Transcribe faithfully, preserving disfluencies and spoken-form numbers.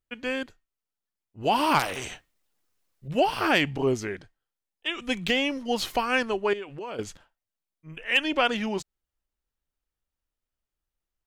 did? Why? Why, Blizzard? It, the game was fine the way it was. Anybody who was